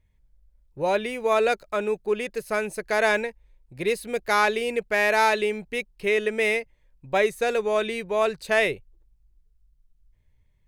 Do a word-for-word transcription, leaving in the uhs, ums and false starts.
वॉलीबॉलक अनुकूलित संस्करण ग्रीष्मकालीन पैरालिम्पिक खेलमे बैसल वॉलीबॉल छै।